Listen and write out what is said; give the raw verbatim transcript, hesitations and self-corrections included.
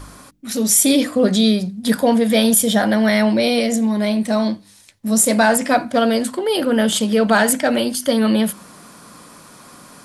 o círculo de, de convivência já não é o mesmo, né? Então, você básica, pelo menos comigo, né? Eu cheguei, eu basicamente tenho a minha